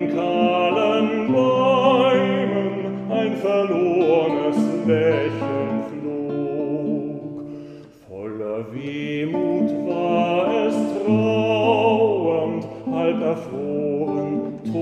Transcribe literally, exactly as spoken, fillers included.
kahlen Bäumen ein verlornes Lächeln flog. Voller Wehmut war es trauernd, halb erfroren,